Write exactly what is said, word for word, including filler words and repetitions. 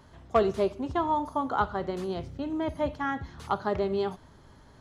پلی‌تکنیک هنگ کنگ، آکادمی فیلم پکن، آکادمی